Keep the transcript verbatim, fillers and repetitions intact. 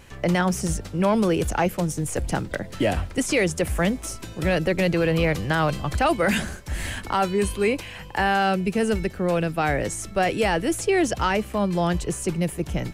announces, normally it's iPhones in September. Yeah. This year is different. We're gonna they're gonna do it in here now in October, obviously, um, because of the coronavirus. But yeah, this year's iPhone launch is significant.